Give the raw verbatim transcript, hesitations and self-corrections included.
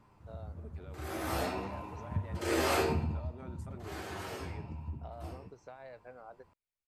اه كذا الواحد يعني بيقعد يتفرج اه نقطة صحيح فعلا عادة